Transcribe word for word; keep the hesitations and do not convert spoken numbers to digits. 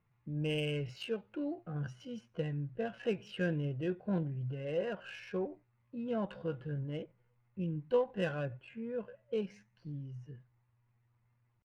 mais surtout un système perfectionné de conduit d'air chaud y entretenait une température exquise.